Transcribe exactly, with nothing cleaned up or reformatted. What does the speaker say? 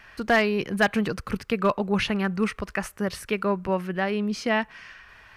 tutaj zacząć od krótkiego ogłoszenia dusz podcasterskiego, bo wydaje mi się,